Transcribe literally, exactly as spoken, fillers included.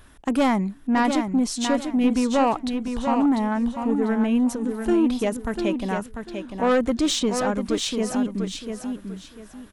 Again, magic Again, mischief magic may be wrought upon a man through the remains of the food he has partaken of, or the dishes out of which he has eaten.